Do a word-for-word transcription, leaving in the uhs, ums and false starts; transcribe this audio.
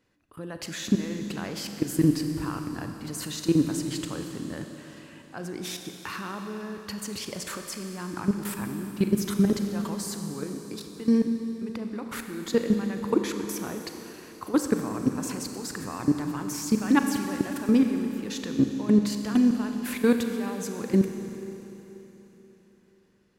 relativ schnell gleichgesinnte Partner, die das verstehen, was ich toll finde. Also ich habe tatsächlich erst vor zehn Jahren angefangen, die Instrumente wieder rauszuholen. Ich bin mit der Blockflöte in meiner Grundschulzeit groß geworden. Was heißt groß geworden? Da waren es die Weihnachtslieder in der Familie mit vier Stimmen. Und dann war die Flöte ja so in